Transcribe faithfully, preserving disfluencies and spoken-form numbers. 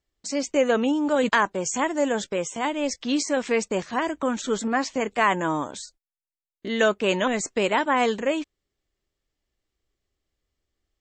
este domingo y, a pesar de los pesares, quiso festejar con sus más cercanos. Lo que no esperaba el rey